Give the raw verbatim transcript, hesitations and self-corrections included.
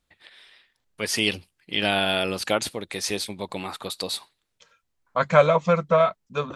Pues sí, ir, ir a los karts porque sí es un poco más costoso. Acá la oferta de,